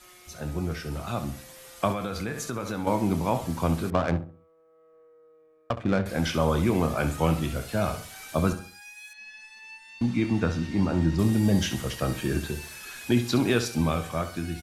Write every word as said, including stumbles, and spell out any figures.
Ein wunderschöner Abend. Aber das Letzte, was er morgen gebrauchen konnte, war ein... vielleicht ein schlauer Junge, ein freundlicher Kerl. Aber zugeben, dass es ihm an gesundem Menschenverstand fehlte. Nicht zum ersten Mal fragte sich